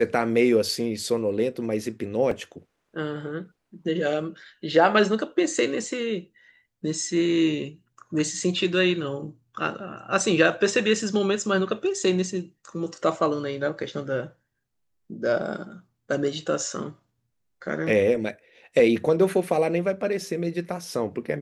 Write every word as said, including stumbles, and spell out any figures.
Você tá meio assim, sonolento, mas hipnótico? Aham. Já, já, mas nunca pensei nesse, nesse, nesse sentido aí, não. A- a- Assim, já percebi esses momentos, mas nunca pensei nesse, como tu tá falando aí, na questão da, da, da meditação. Cara, É, mas, é, e quando eu for falar, nem vai parecer meditação, porque é